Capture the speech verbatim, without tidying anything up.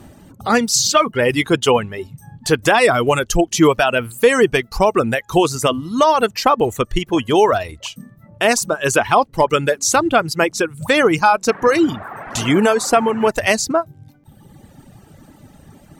I'm so glad you could join me. Today I want to talk to you about a very big problem that causes a lot of trouble for people your age. Asthma is a health problem that sometimes makes it very hard to breathe. Do you know someone with asthma?